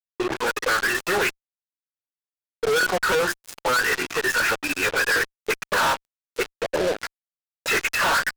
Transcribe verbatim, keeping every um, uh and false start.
doing. Political posts on any social media, whether it's TikTok, it's TikTok,